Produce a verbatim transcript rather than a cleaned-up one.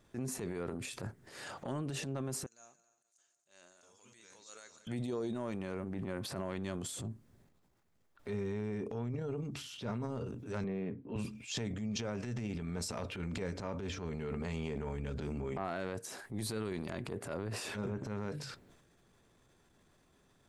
seviyorum işte. Onun dışında mesela e, hobi olarak video oyunu oynuyorum. Bilmiyorum, sen oynuyor musun? Ee, oynuyorum ama yani uz- şey güncelde değilim. Mesela atıyorum G T A beş oynuyorum, en yeni oynadığım oyun. Aa, evet. Güzel oyun ya G T A beş. Evet, evet.